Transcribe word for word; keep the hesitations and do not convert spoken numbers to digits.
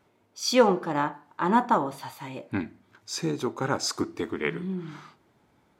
シオンからあなたを支え、うん、聖女から救ってくれる、うん、